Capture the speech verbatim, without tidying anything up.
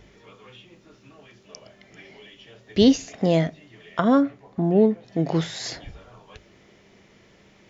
песня амунгус